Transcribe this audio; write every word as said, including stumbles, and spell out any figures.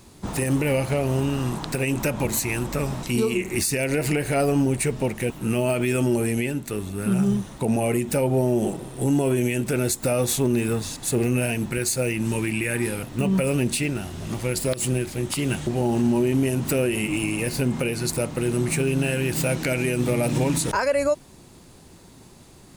Septiembre baja un treinta por ciento y, y se ha reflejado mucho porque no ha habido movimientos, ¿verdad? Uh-huh. Como ahorita hubo un movimiento en Estados Unidos sobre una empresa inmobiliaria, no, uh-huh. perdón, en China, no fue en Estados Unidos, fue en China. Hubo un movimiento y, y esa empresa está perdiendo mucho dinero y está carriendo las bolsas. Agregó